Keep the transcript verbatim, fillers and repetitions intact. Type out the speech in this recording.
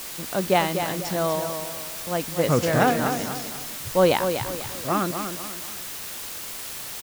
again, again until yeah. like this very moment. Well, yeah. Well, yeah. Ron.